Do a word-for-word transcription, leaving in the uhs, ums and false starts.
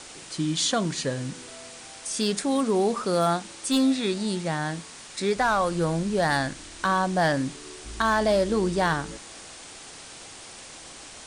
即圣神。起初如何，今日亦然，直到永远。阿们。阿肋路亚。